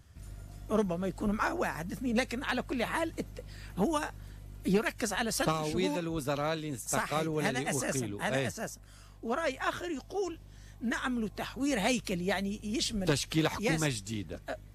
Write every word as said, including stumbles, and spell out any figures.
ربما يكون معه واحد اثنين، لكن على كل حال هو يركز على ست شهور تعويض الوزراء اللي استقالوا ولا اللي أقيلوا. هذا أساسا. ورأي آخر يقول نعمل تحوير هيكلي، يعني يشمل تشكيل حكومة جديدة.